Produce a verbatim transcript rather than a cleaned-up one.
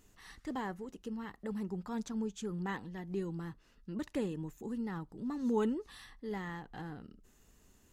Thưa bà Vũ Thị Kim Họa, đồng hành cùng con trong môi trường mạng là điều mà bất kể một phụ huynh nào cũng mong muốn là uh,